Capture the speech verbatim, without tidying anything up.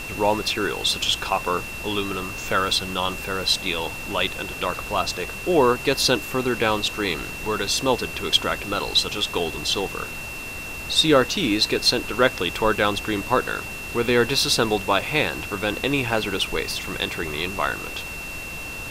The raw materials such as copper, aluminum, ferrous and non-ferrous steel, light and dark plastic, or gets sent further downstream where it is smelted to extract metals such as gold and silver. C R Ts get sent directly to our downstream partner, where they are disassembled by hand to prevent any hazardous waste from entering the environment.